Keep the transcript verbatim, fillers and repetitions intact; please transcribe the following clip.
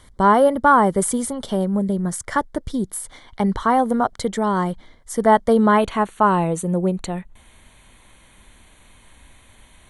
By and by the season came when they must cut the peats and pile them up to dry, so that they might have fires in the winter.